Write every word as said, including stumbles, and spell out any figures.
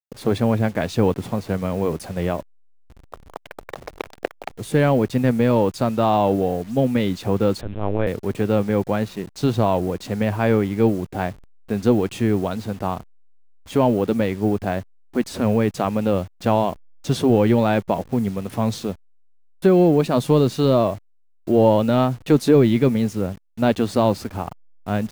首先我想感谢我的创始人们为我撑的腰。虽然我今天没有站到我梦寐以求的成团位，我觉得没有关系，至少我前面还有一个舞台等着我去完成它。希望我的每个舞台会成为咱们的骄傲，这是我用来保护你们的方式。最后我想说的是，我呢就只有一个名字，那就是奥斯卡。嗯，